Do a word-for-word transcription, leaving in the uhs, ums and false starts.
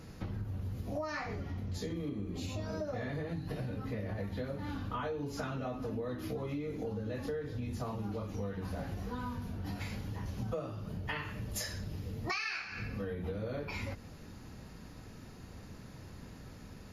One. Two. Two. Okay. Okay, Aisha. I will sound out the word for you, or the letters. You tell me what word is that. B. At. Ba. Very good.